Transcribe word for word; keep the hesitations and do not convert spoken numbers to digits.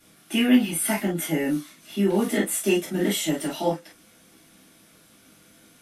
During his second term, he ordered state militia to halt